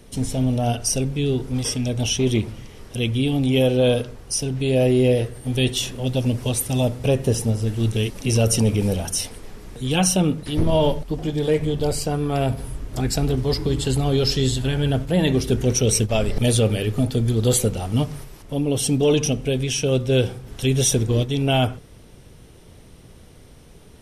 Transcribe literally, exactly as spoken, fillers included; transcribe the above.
Samo na Srbiju, mislim na jedan širi region, jer Srbija je već odavno postala pretesna za ljude iz acine generacije. Ja sam imao tu privilegiju da sam Aleksandra Boškovića znao još iz vremena pre nego što je počeo da se bavi Mezoamerikom, to je bilo dosta davno, pomalo simbolično, pre više od trideset godina.